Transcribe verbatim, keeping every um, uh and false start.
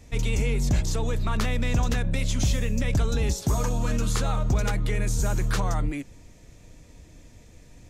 making hits. So if my name ain't on that bitch, you shouldn't make a list. Roll the windows up when I get inside the car, I mean